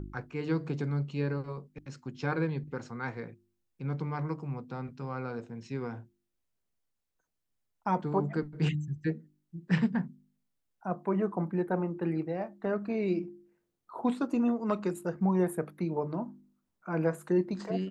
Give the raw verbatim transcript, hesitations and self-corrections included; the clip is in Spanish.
aquello que yo no quiero escuchar de mi personaje y no tomarlo como tanto a la defensiva. ¿Tú Apoyo, qué piensas? Sí. apoyo completamente la idea. Creo que justo tiene uno que es muy receptivo, ¿no? A las críticas. Sí,